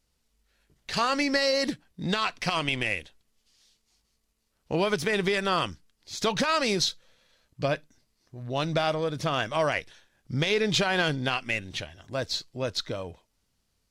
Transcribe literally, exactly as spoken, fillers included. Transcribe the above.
Commie-made, not commie-made. Well, what if it's made in Vietnam? Still commies, but one battle at a time. All right. Made in China, not made in China. Let's let's go